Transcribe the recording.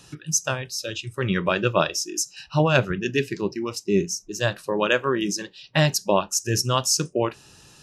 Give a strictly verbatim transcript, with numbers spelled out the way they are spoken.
and start searching for nearby devices. However, the difficulty with this is that for whatever reason, Xbox does not support